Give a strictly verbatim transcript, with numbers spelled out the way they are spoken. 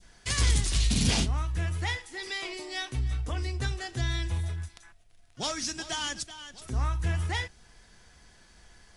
Warriors in the dance.